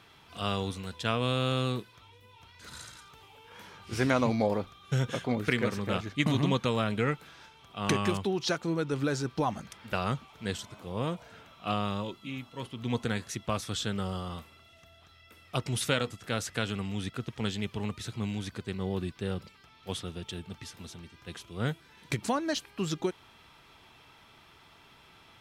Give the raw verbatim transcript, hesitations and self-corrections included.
А, означава... Земя на умора. Ако може примерно, да. Идва uh-huh. думата Langer. А... Какъвто очакваме да влезе Пламен. Да, нещо такова. А, и просто думата някак си пасваше на атмосферата, така да се каже, на музиката, понеже ние първо написахме музиката и мелодиите, а после вече написахме самите текстове. Какво е нещото, за което